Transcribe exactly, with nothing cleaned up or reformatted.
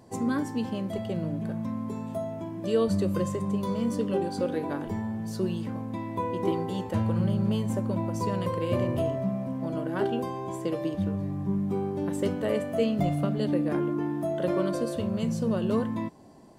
Es más vigente que nunca. Dios te ofrece este inmenso y glorioso regalo, su Hijo, y te invita con una inmensa compasión a creer en Él, honrarlo y servirlo. Acepta este inefable regalo, reconoce su inmenso valor